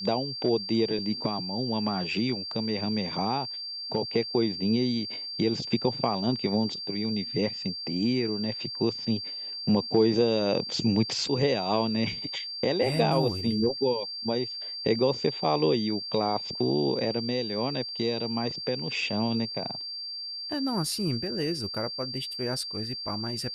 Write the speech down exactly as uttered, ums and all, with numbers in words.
dá um poder ali com a mão, uma magia, um Kamehameha, qualquer coisinha, e, e eles ficam falando que vão destruir o universo inteiro, né? Ficou assim, uma coisa muito surreal, né? É É, legal, não, assim, ele. eu gosto, mas é igual você falou aí, o clássico era melhor, né? Porque era mais pé no chão, né, cara? É, não, assim, beleza, o cara pode destruir as coisas e pá, mas é